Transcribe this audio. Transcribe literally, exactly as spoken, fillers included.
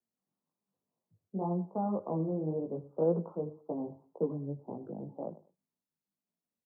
Mansell only needed a third-place finish to win the championship.